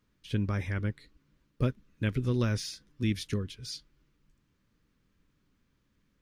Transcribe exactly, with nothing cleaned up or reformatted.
by Hammock, but nevertheless leaves George's.